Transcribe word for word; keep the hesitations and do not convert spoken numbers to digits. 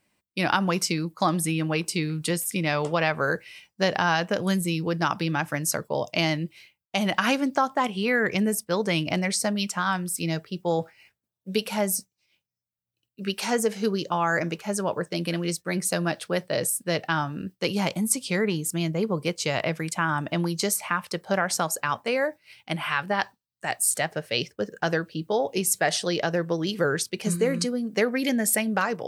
you know, I'm way too clumsy and way too just, you know, whatever, that, uh, that Lindsay would not be my friend circle. And, and I even thought that here in this building. And there's so many times, you know, people, because, because of who we are and because of what we're thinking, and we just bring so much with us that, um, that, yeah, insecurities, man, they will get you every time. And we just have to put ourselves out there and have that, that step of faith with other people, especially other believers, because mm-hmm. they're doing, they're reading the same Bible.